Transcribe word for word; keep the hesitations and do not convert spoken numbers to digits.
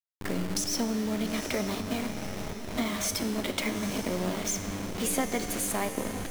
So one morning after a nightmare, I asked him what a Terminator was. He said that it's a cyborg,